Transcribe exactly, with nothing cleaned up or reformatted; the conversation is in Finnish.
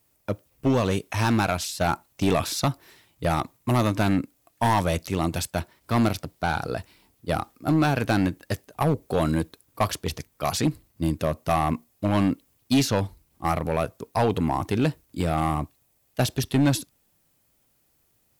puoli hämärässä tilassa ja mä laitan tämän A V-tilan tästä kamerasta päälle ja mä määritän, että, että aukko on nyt kaksi pilkku kahdeksan, niin tota, mulla on iso arvo laitettu automaatille ja tässä pystyy myös